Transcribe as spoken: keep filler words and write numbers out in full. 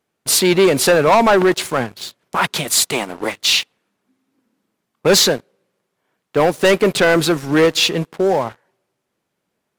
C D and send it to all my rich friends. I can't stand the rich. Listen, don't think in terms of rich and poor.